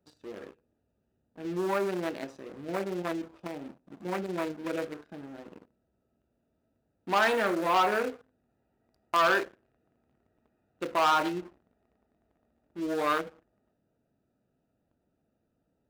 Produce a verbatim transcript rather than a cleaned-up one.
story. And more than one essay, more than one poem, more than one whatever kind of writing. Mine are water, art, the body, war,